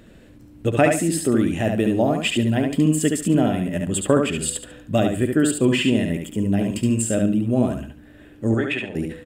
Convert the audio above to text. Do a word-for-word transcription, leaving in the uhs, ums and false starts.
The Pisces three had been launched in nineteen sixty-nine and was purchased by Vickers Oceanic in nineteen seventy-one. Originally,